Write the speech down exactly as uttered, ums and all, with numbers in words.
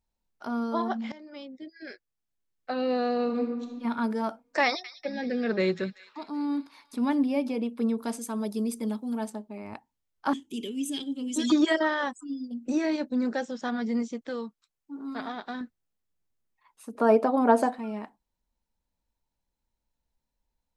Oh, Em, Handmaiden. em, yang agak Kayaknya pernah denger deh itu. mm-mm. Cuman dia jadi penyuka sesama jenis dan aku ngerasa kayak ah tidak bisa aku gak bisa nonton Iya, sih. iya ya penyuka sesama jenis itu. Ah, Mm. ah, ah. Setelah itu aku merasa kayak